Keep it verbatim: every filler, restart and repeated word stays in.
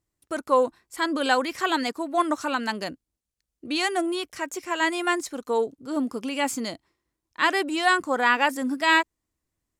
फोरखौ सानबोलावरि खालामनायखौ बन्द खालामनांगोन। बेयो नोंनि खाथि खालानि मानसिफोरखौ गोहोम खोख्लैगासिनो, आरो बेयो आंखौ रागा जोंहोगा।